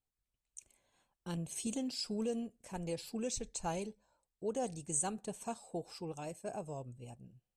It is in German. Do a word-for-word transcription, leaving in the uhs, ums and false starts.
An vielen Schulen kann der schulische Teil oder die gesamte Fachhochschulreife erworben werden.